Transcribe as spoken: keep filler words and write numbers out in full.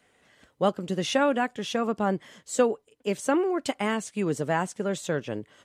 Welcome to the show, Doctor Shovappan. So if someone were to ask you as a vascular surgeon,